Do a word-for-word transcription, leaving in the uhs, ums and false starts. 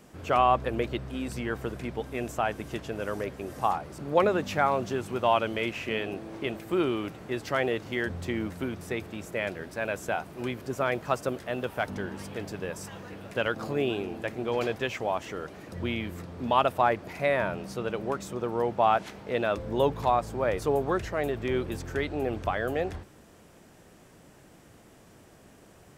job and make it easier for the people inside the kitchen that are making pies. One of the challenges with automation in food is trying to adhere to food safety standards, N S F. We've designed custom end effectors into this that are clean, that can go in a dishwasher. We've modified pans so that it works with a robot in a low-cost way. So what we're trying to do is create an environment